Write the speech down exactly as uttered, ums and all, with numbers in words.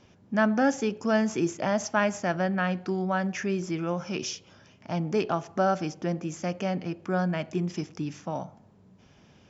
Number sequence is S five seven nine two one three zero H and date of birth is twenty second April nineteen fifty four.